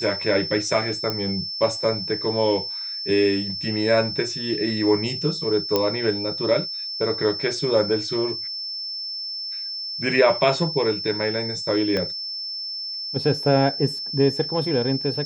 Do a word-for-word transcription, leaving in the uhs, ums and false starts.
ya que hay paisajes también bastante como eh, intimidantes y, y bonitos, sobre todo a nivel natural, pero creo que Sudán del Sur diría paso por el tema y la inestabilidad. O sea, está, es, debe ser como si hablar entre